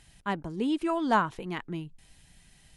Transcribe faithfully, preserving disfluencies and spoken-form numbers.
I believe you're laughing at me."